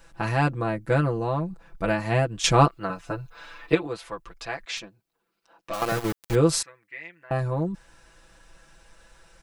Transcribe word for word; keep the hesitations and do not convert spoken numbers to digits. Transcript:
I had my gun along, but I hadn't shot nothing. It was for protection. Thought I would kill some game nigh home.